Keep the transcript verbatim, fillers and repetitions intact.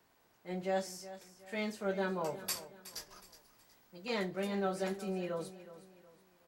and just transfer them over. Again, bringing those empty needles